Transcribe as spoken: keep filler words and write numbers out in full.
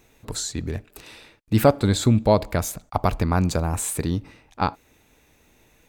possibile. Di fatto nessun podcast, a parte Mangianastri, ha